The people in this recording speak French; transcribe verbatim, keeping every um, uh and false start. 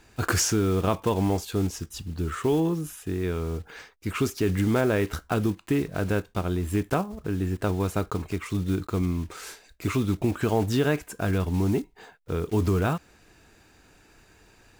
que ce rapport mentionne ce type de choses. C'est euh, quelque chose qui a du mal à être adopté à date par les États. Les États voient ça comme quelque chose de, comme quelque chose de concurrent direct à leur monnaie, euh, au dollar.